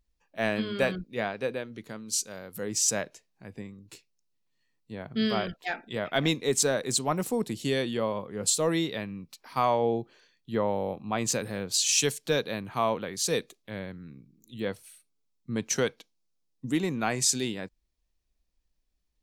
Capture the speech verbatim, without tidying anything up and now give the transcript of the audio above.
and mm. that yeah that then becomes uh, very sad, I think. Yeah, mm, but yeah. yeah, I mean, it's uh, it's wonderful to hear your your story and how your mindset has shifted, and how, like I said, um, you have matured really nicely.